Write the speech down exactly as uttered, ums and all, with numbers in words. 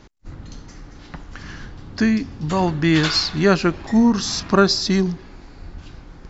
ты балбес я же курс спросил